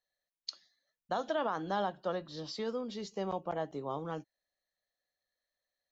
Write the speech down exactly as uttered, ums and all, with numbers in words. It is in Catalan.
D'altra banda, l'actualització d'un sistema operatiu a un altre